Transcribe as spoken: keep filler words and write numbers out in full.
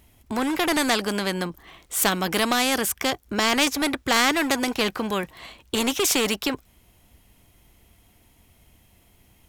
മുൻഗണന നൽകുന്നുവെന്നും സമഗ്രമായ റിസ്ക് മാനേജ്മെന്റ് പ്ലാൻ ഉണ്ടെന്നും കേൾക്കുമ്പോൾ എനിക്ക് ശരിക്കും